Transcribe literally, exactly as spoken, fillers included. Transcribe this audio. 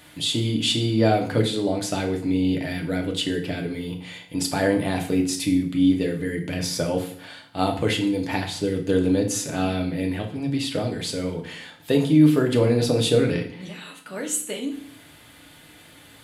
She she um, coaches alongside with me at Rival Cheer Academy, inspiring athletes to be their very best self, uh, pushing them past their, their limits, um, and helping them be stronger. So thank you for joining us on the show today. Yeah, of course. Thank